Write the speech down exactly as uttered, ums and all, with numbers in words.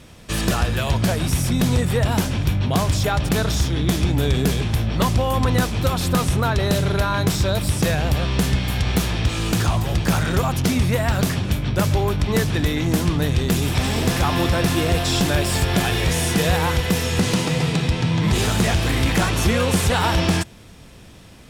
В далекой синеве молчат вершины, но помнят то, что знали раньше все. Кому короткий век, да путь не длинный, кому-то вечность в колесе. Мир мне пригодился,